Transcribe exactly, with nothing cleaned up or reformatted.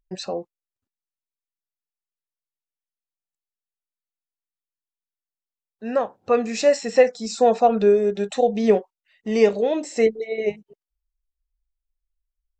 So non, pommes duchesse, c'est celles qui sont en forme de, de tourbillon. Les rondes, c'est les...